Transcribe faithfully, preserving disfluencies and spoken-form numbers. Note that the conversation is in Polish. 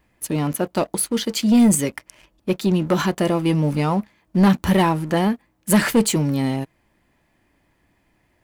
to usłyszeć język, jakimi bohaterowie mówią, naprawdę zachwycił mnie.